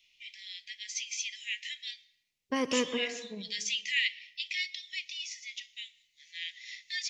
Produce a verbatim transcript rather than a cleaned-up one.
那个信息的话，他们对对对。作为父母的心态，应该都会第一时间就帮我们啊。那